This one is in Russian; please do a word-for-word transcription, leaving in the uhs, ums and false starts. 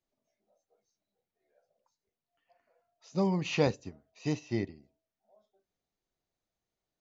С новым счастьем! Все серии.